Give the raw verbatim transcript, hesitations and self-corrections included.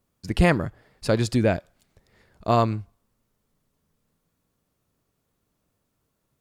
the camera. So I just do that. Um,